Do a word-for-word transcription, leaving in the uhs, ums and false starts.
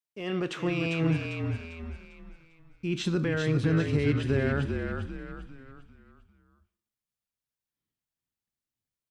in between, in between each of the bearings, of the bearings in the cage, in the cage there. there.